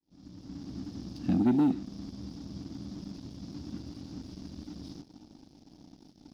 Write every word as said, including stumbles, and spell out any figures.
Have a good day.